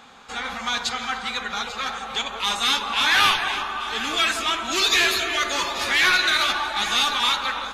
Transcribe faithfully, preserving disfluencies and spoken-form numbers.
फरमाया अच्छा अम्मा ठीक है बैठा लूंगा। जब अजाब आया तो नूह अलैहिस्सलाम भूल गए सुरमा को, ख्याल करो अजाब आकर